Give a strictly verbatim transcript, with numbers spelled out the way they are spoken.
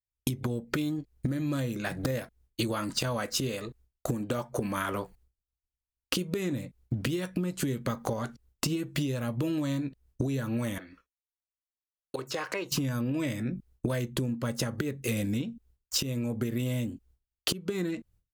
I bor piny me mail adek I wang cawa acel kun dok kumalo. Ki bene byek me cwer pa kot tye pyera abongwen wi angwen. Ocake I ceng angwen wa I tum pa cabit eni ceng obi ryeny. Ki bene